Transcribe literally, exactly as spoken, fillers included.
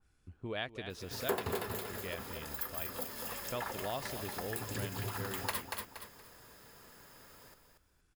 who acted as a second in the Gambanian fight, felt the loss of his old friend very deep.